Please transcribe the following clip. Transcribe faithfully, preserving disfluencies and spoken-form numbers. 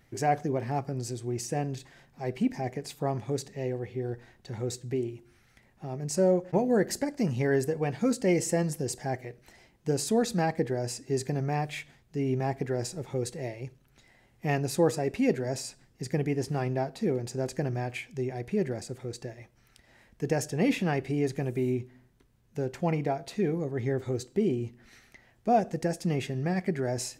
Exactly what happens is we send I P packets from host A over here to host B. Um, and so what we're expecting here is that when host A sends this packet, the source M A C address is going to match the M A C address of host A, and the source I P address is going to be this nine dot two, and so that's going to match the I P address of host A. The destination I P is going to be the twenty dot two over here of host B, but the destination M A C address